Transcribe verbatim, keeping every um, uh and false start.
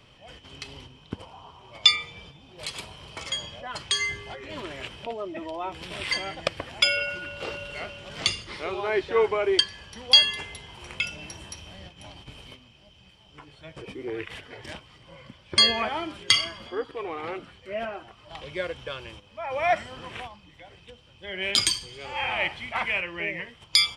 Pull him to the left. That was a nice show, buddy. Shoot it. First one went on. Yeah. We got it done in. Come on, Wes. There it is. All right, you got a ringer.